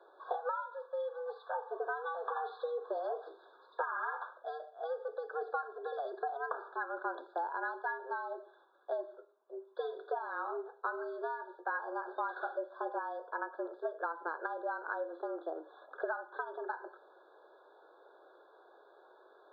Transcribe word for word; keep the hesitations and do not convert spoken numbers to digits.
It might just be even the stress because I know it sounds stupid, but it is a big responsibility putting on this Cameron concert, and I don't know if deep down I'm really nervous about it, and that's why I got this headache and I couldn't sleep last night. Maybe I'm overthinking because I was panicking about the